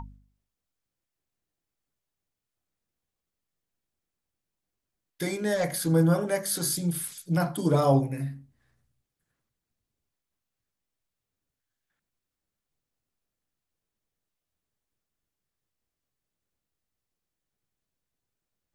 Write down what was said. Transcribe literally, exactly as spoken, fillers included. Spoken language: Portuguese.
Tem nexo, mas não é um nexo assim f- natural, né?